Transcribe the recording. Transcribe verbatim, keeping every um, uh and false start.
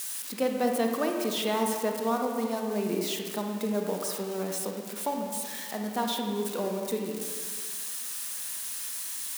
To get better acquainted, she asked that one of the young ladies should come into her box for the rest of the performance, and Natasha moved over to leave.